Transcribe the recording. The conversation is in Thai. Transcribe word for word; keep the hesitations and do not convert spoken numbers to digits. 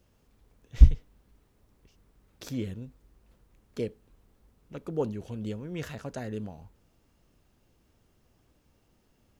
เขียนเก็บแล้วก็บ่นอยู่คนเดียวไม่มีใครเข้าใจเลยหมอ